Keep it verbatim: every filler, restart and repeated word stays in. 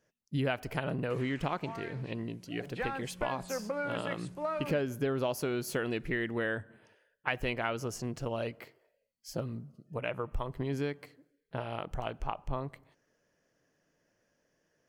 you have to kind of know who you're talking to, and you have to pick your spots. Um, because there was also certainly a period where I think I was listening to like some whatever punk music, uh, probably pop punk.